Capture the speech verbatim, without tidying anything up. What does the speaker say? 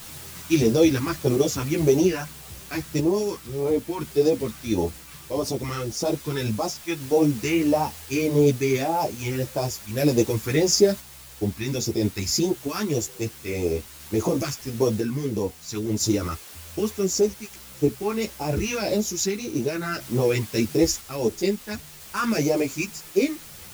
y les doy la más calurosa bienvenida a este nuevo reporte deportivo. Vamos a comenzar con el básquetbol de la N B A y en estas finales de conferencia, cumpliendo setenta y cinco años de este mejor básquetbol del mundo, según se llama. Boston Celtics se pone arriba en su serie y gana noventa y tres a ochenta a Miami Heat en